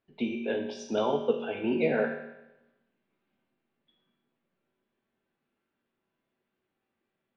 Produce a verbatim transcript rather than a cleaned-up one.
deep and smell the piney air.